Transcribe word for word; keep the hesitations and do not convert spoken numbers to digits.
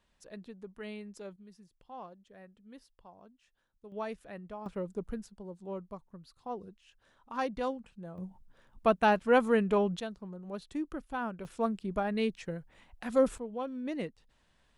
entered the brains of Missus Podge and Miss Podge, the wife and daughter of the principal of Lord Buckram's College, I don't know, but that reverend old gentleman was too profound a flunkey by nature ever for one minute